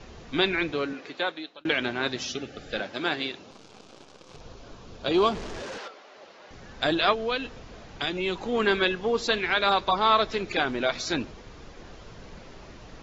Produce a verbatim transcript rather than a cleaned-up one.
من عنده الكتاب يطلع لنا هذه الشروط الثلاثة ما هي؟ أيوة. الأول أن يكون ملبوسا على طهارة كاملة. أحسنت.